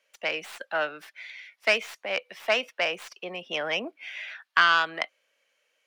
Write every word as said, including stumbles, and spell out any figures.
space of faith spa- faith-based inner healing. Um,